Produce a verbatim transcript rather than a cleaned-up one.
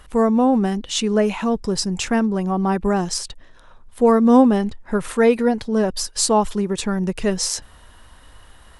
For a moment she lay helpless and trembling on my breast. For a moment her fragrant lips softly returned the kiss.